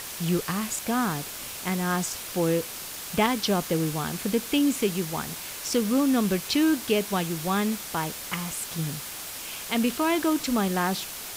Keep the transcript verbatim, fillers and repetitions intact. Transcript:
You ask God and ask for that job that we want, for the things that you want. So rule number two, get what you want by asking. And before I go to my last